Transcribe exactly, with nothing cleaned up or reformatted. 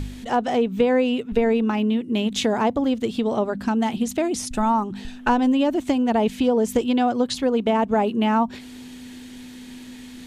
of a very, very minute nature. I believe that he will overcome that. He's very strong. Um, and the other thing that I feel is that, you know, it looks really bad right now.